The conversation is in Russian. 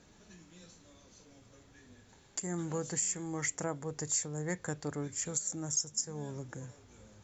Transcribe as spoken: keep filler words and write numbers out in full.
кем в будущем может работать человек который учился на социолога